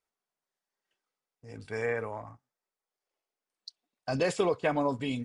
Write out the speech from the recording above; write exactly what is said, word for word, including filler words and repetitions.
È vero. Adesso lo chiamano Vin.